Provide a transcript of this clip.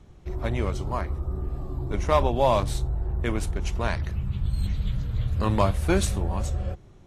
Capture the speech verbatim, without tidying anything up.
I knew I was awake. The trouble was, it was pitch black. And my first thought was,